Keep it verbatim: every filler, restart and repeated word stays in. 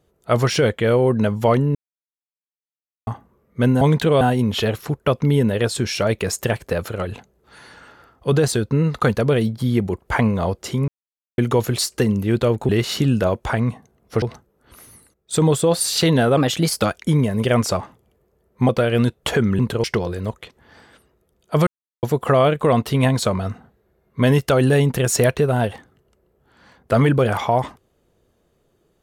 Jeg forsøker å ordne vann, men mange tror jeg innser fort at mine ressurser ikke strekker til for alle. Og dessuten kan ikke jeg bare gi bort penger og ting. Jeg vil gå fullstendig ut av hvor kilder og penger for alle. Som hos oss kjenner deres lister ingen grenser. Måtte er en utømmelig forståelig nok. Jeg forsøker å forklare hvordan ting henger sammen, men ikke alle er interessert i det her. De vil bare ha.